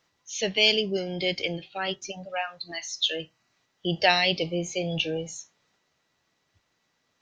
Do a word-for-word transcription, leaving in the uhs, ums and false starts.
Severely wounded in the fighting around Mestre, he died of his injuries.